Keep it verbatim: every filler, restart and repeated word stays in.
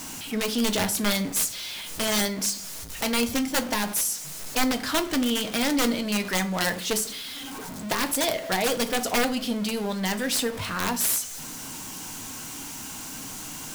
you're making adjustments, and and I think that that's in a company and in Enneagram work, just that's it, right? Like that's all we can do. We'll never surpass